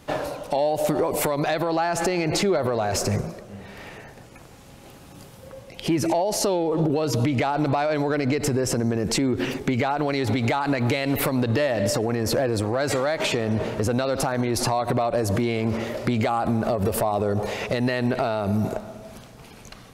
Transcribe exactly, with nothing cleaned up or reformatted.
all through, from everlasting and to everlasting. He's also was begotten by, and we're going to get to this in a minute too, begotten when he was begotten again from the dead. So when his, at his resurrection is another time he is talked about as being begotten of the Father. And then um,